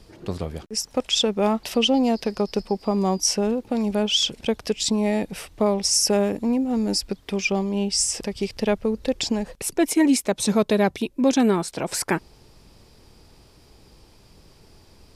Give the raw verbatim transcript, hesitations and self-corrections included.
do zdrowia. Jest potrzeba tworzenia tego typu pomocy, ponieważ praktycznie w Polsce nie mamy zbyt dużo miejsc takich terapeutycznych. Specjalista psychoterapii Bożena Ostrowska.